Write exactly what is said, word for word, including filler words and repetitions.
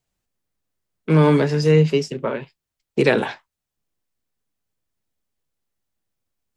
No, hombre, eso sí es difícil, para ver. Tírala.